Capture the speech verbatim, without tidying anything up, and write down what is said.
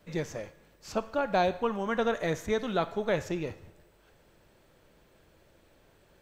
जैसा है, सबका डायपोल मोमेंट अगर ऐसे है तो लाखों का ऐसे ही है।